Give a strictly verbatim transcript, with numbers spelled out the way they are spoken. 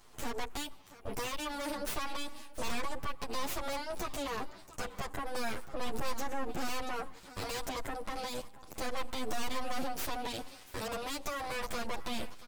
కాబట్టి ధైర్యం వహించండి. మరణం పట్టి దేశమంతట్లో తప్పకుండా మీ ప్రజలు భయము అనేకులకు ఉంటుంది. కాబట్టి ధైర్యం వహించండి. ఆయన మీతో ఉన్నాడు కాబట్టి